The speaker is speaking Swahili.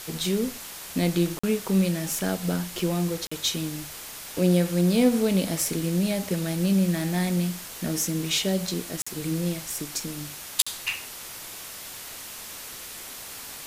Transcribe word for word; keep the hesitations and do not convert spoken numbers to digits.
juu na degree kumi na saba kiwango cha chini. Unyevunyevu ni asilimia themanini na nane na usimbishaji asilimia sitini.